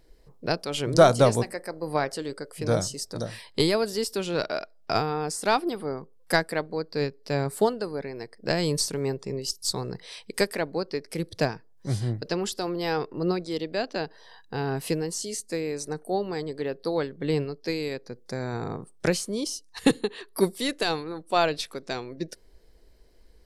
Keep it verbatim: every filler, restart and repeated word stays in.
Да, тоже. Мне да, интересно, да, вот... как обывателю, как финансисту. Да, да. И я вот здесь тоже а, сравниваю, как работает а, фондовый рынок, да, и инструменты инвестиционные, и как работает крипта. Угу. Потому что у меня многие ребята, а, финансисты, знакомые, они говорят: Оль, блин, ну ты этот, а, проснись, купи там ну, парочку там биткоинов,